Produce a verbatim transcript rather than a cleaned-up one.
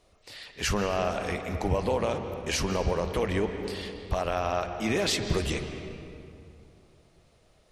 Es una incubadora, es un laboratorio para ideas y proyectos.